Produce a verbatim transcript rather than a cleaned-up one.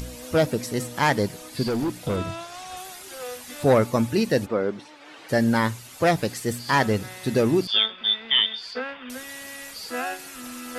prefix is added to the root word. For completed verbs, the na prefix is added to the root.